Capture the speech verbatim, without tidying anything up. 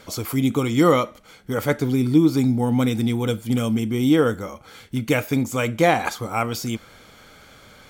So for you to go to Europe, you're effectively losing more money than you would have, you know, maybe a year ago. You've got things like gas, where obviously